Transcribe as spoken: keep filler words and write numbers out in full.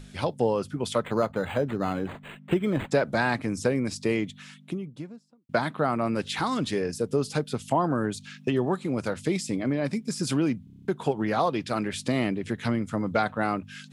helpful as people start to wrap their heads around it, taking a step back and setting the stage. Can you give us some background on the challenges that those types of farmers that you're working with are facing? I mean, I think this is a really difficult reality to understand if you're coming from a background